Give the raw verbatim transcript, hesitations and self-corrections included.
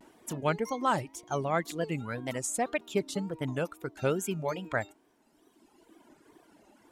It's a wonderful light, a large living room, and a separate kitchen with a nook for cozy morning breakfast.